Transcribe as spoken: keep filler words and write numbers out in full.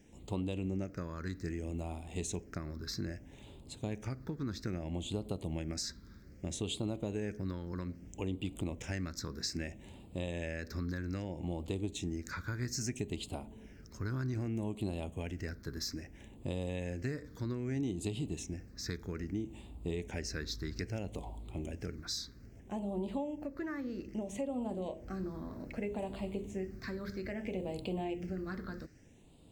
トンネルの中を歩いているような閉塞感をですね、世界各国の人がお持ちだったと思います。まあ、そうした中でこのオリンピックの松明をですね、えー、トンネルのもう出口に掲げ続けてきた。これは日本の大きな役割であってですね、えー、でこの上にぜひですね成功裏に、えー、開催していけたらと考えております。あの日本国内の世論などあのこれから解決対応していかなければいけない部分もあるかと。